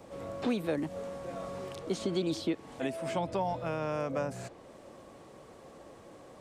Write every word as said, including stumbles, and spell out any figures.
où ils veulent. Et c'est délicieux. Les fous chantants, euh, bah...